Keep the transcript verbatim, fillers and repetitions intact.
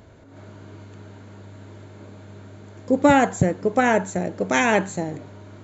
купаться купаться купаться